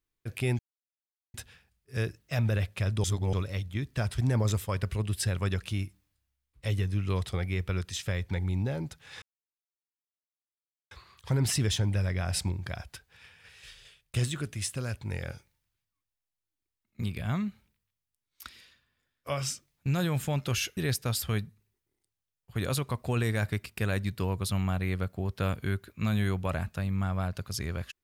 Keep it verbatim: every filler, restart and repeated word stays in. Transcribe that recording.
emberekkel dolgozol együtt, tehát hogy nem az a fajta producer vagy, aki egyedül otthon a gép előtt is fejt meg mindent, hanem szívesen delegálsz munkát. Kezdjük a tiszteletnél. Igen. Az... Nagyon fontos egyrészt az, hogy, hogy azok a kollégák, akikkel együtt dolgozom már évek óta, ők nagyon jó barátaimmá váltak az évek